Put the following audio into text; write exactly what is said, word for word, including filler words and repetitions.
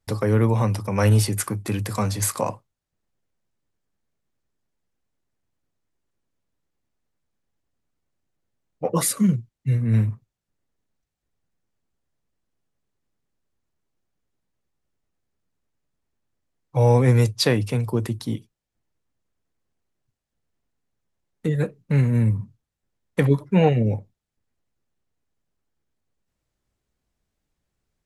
とか夜ご飯とか毎日作ってるって感じですか？あ、そう。うんうん。ああ、え、めっちゃいい。健康的。え、なうんうん。え、僕も、